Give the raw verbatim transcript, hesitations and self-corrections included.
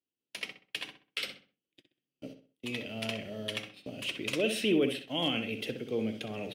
D I R slash P. Let's see what's on a typical McDonald's